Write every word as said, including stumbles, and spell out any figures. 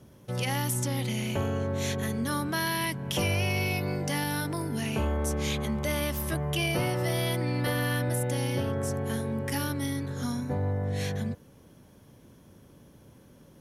Yesterday, I know my kingdom awaits, and they've forgiven my mistakes. I'm coming home. I'm